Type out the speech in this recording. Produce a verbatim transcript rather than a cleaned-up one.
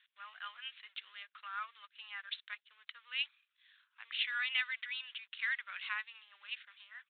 Well, Ellen, said Julia Cloud, looking at her speculatively, I'm sure I never dreamed you cared about having me away from here.